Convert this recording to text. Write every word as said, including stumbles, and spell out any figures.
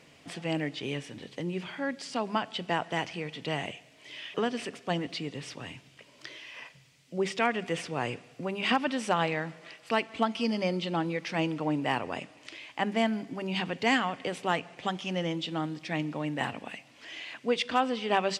of energy, isn't it? And you've heard so much about that here today. Let us explain it to you this way. We started this way. When you have a desire, it's like plunking an engine on your train going that way. And then when you have a doubt, it's like plunking an engine on the train going that way, which causes you to have a